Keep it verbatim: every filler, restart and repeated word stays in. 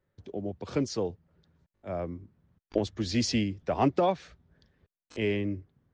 om op beginsel um, ons posisie te handhaaf en